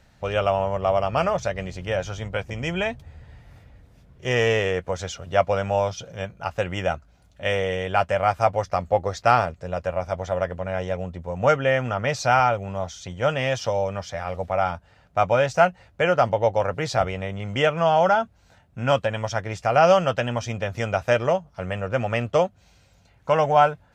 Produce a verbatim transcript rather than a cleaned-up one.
podría lavar, lavar a mano, o sea que ni siquiera eso es imprescindible. Eh, pues eso, ya podemos hacer vida. Eh, la terraza pues tampoco está, en la terraza pues habrá que poner ahí algún tipo de mueble, una mesa, algunos sillones o no sé, algo para, para poder estar, pero tampoco corre prisa. Viene el invierno ahora, no tenemos acristalado, no tenemos intención de hacerlo, al menos de momento, con lo cual